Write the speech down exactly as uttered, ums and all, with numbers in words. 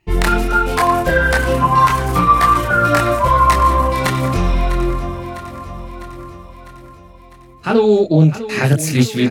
Hallo und herzlich willkommen